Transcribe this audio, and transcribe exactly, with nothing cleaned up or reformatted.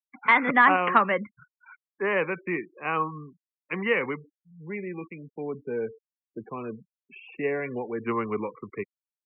And a nice um, comment. Yeah, that's it. Um, and yeah, we're really looking forward to, to kind of sharing what we're doing with lots of people.